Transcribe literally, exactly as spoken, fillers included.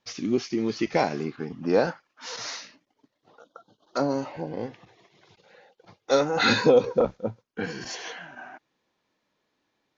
i gusti musicali, quindi, eh? Ah, ah.